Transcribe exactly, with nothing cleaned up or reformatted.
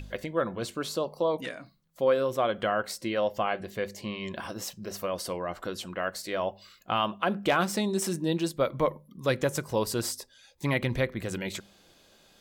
I think we're in Whisper Silk Cloak. Yeah. Foils out of Dark Steel, five to fifteen. Oh, this this foil's so rough because it's from Dark Steel. Um, I'm guessing this is ninjas, but but like that's the closest thing I can pick because it makes your